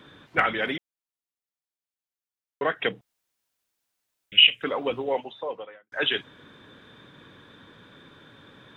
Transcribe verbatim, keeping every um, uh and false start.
نعم يعني مركب. الشق الأول هو مصادرة يعني أجل